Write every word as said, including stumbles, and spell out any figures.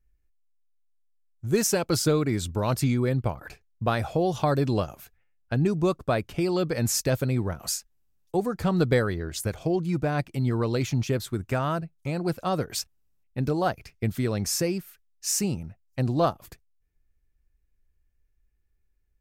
This episode is brought to you in part by Wholehearted Love, a new book by Caleb and Stephanie Rouse. Overcome the barriers that hold you back in your relationships with God and with others, and delight in feeling safe, seen, and loved.